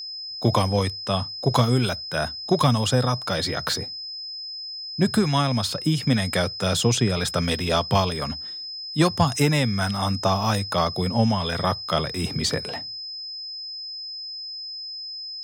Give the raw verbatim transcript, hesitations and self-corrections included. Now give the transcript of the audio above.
Kuka voittaa, kuka yllättää, kuka nousee ratkaisijaksi. Nykymaailmassa ihminen käyttää sosiaalista mediaa paljon, jopa enemmän antaa aikaa kuin omalle rakkaalle ihmiselle.